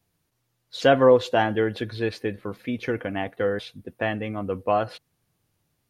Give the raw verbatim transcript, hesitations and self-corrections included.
Several standards existed for feature connectors depending on the bus.